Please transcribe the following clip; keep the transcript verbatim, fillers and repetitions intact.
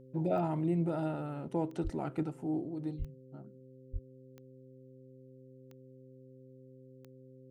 بقى عاملين بقى تقعد تطلع كده فوق ودنيا